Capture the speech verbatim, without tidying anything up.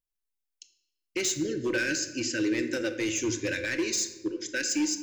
És molt voraç i s'alimenta de peixos gregaris, crustacis